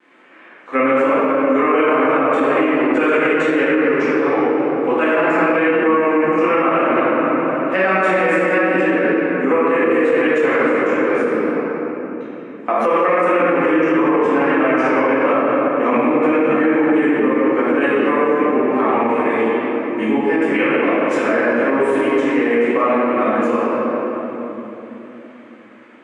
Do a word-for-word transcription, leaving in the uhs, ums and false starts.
그러면서 유럽의 관광지들이 독자적인 지혜를 구축하고 보다 향상된 그런 구조를 말하는 해양체계 스트래티지를 유럽 대표체를 지역에서 추구했습니다. 앞서 프랑스는 독일 주도로 지난해 말 출범했던 영국 등 일국의 유럽 국가들의 유럽 공급 방어 계획이 미국 패트리엇과 이스라엘 테로 스위치 계획 기반을 운영하면서